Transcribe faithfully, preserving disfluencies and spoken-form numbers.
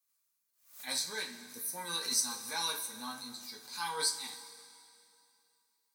As written, the formula is not valid for non-integer powers n.